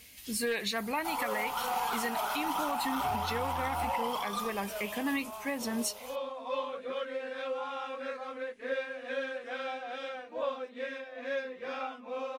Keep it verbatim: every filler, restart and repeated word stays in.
The Jablanica Lake is an important geographical as well as economic presence